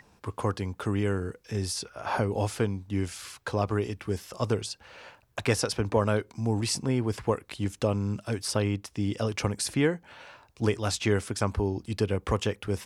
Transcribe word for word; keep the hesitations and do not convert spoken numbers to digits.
recording career is how often you've collaborated with others. I guess that's been borne out more recently with work you've done outside the electronic sphere. Late last year, for example, you did a project with